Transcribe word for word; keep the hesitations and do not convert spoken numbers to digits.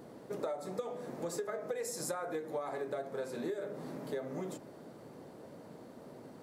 Então, você vai precisar adequar a realidade brasileira, que é muito